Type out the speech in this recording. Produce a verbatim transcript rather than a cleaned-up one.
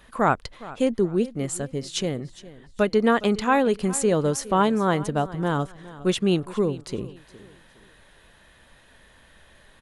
cropped, hid the weakness of his chin, but did not entirely conceal those fine lines about the mouth which mean cruelty.